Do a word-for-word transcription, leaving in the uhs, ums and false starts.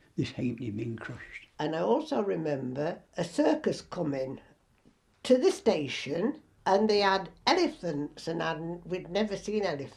This halfpenny being crushed. And I also remember a circus coming to the station, and they had elephants, and I'd, we'd never seen elephants.